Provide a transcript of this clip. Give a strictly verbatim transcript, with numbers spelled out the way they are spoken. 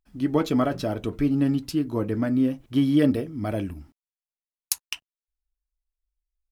gi boche marachar to piny ne nitie gode manie gi yiende maralum.